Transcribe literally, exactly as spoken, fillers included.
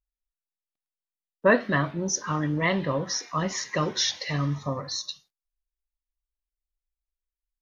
Both mountains are in Randolph's Ice Gulch Town Forest.